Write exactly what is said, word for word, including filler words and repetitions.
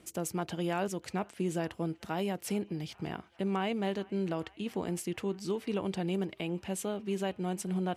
ist das Material so knapp wie seit rund drei Jahrzehnten nicht mehr. Im Mai meldeten laut I F O-Institut so viele Unternehmen Engpässe wie seit neunzehnhundertachtundneunzig.